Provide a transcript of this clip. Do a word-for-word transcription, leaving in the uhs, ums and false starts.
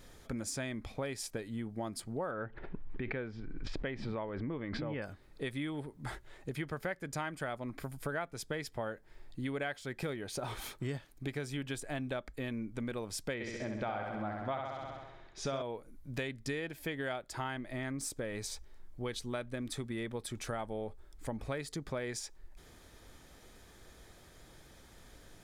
in the same place that you once were, because space is always moving. So yeah. if you if you perfected time travel and pr- forgot the space part, you would actually kill yourself. Yeah. Because you just end up in the middle of space and die from lack of oxygen. So they did figure out time and space, which led them to be able to travel from place to place